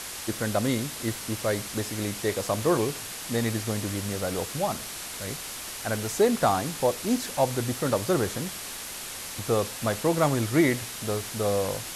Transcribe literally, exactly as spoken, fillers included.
different dummy, if, if I basically take a sum total, then it is going to give me a value of one, right. And at the same time, for each of the different observation, the my program will read the, the